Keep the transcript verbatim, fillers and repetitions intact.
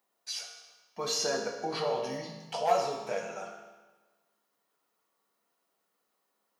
possède aujourd'hui trois hôtels.